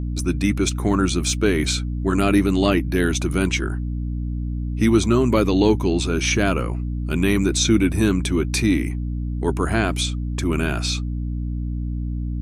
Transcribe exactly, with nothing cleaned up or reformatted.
the deepest corners of space where not even light dares to venture. He was known by the locals as Shadow, a name that suited him to a T, or perhaps to an S.